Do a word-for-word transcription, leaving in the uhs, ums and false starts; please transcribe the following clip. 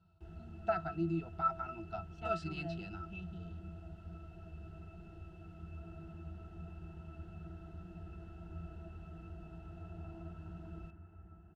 贷款利率有八趴那么高，二十年前啊。嘿嘿